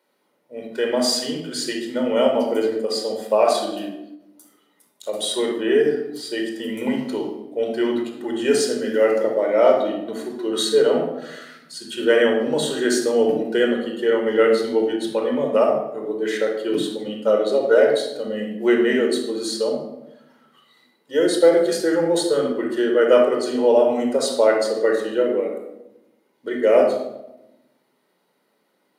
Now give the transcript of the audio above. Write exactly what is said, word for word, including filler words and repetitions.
um tema simples, sei que não é uma apresentação fácil de absorver, sei que tem muito conteúdo que podia ser melhor trabalhado e no futuro serão. Se tiverem alguma sugestão, algum tema que queiram melhor desenvolvidos, podem mandar. Eu vou deixar aqui os comentários abertos, também o e-mail à disposição. E eu espero que estejam gostando, porque vai dar para desenrolar muitas partes a partir de agora. Obrigado.